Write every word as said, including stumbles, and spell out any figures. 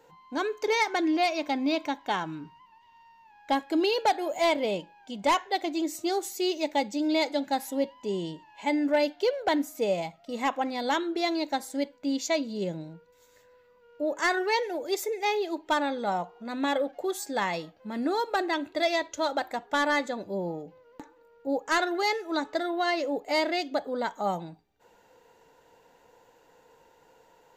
ngam tre ban le ya kan ne kakam kakmi badu erek kidap da kajing sneusi ya kajing le jong ka switi Henry Kim ban se ki hapannya lambiang ya ka switi saying u arwen u isin ei u paralok namar u kuslai manu bandang tre ya tho bat ka para jong u u arwen ulah terwai u erek bat ula ong